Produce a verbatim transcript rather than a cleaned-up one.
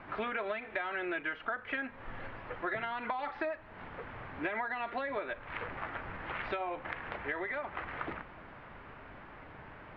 include a link down in the description. We're going to unbox it, then we're going to play with it. So, here we go.